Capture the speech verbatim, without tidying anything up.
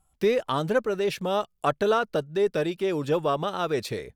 તે આંધ્ર પ્રદેશમાં અટલા તદ્દે તરીકે ઉજવવામાં આવે છે.